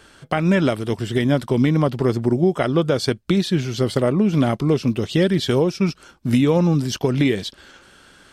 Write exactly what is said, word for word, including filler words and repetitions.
Πανέλαβε το χριστουγεννιάτικο μήνυμα του Πρωθυπουργού, καλώντας επίσης τους Αυστραλούς να απλώσουν το χέρι σε όσους βιώνουν δυσκολίες.